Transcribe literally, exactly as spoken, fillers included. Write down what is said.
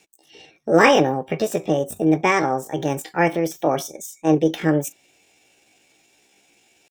Lionel participates in the battles against Arthur's forces and becomes